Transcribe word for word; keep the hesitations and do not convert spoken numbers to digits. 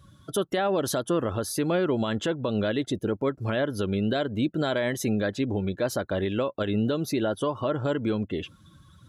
ताचो त्या वर्साचो रहस्यमय रोमांचक बंगाली चित्रपट म्हळ्यार जमीनदार दीप नारायण सिंगाची भुमिका साकारिल्लो अरिंदम सिलाचो हर हर ब्योमकेश.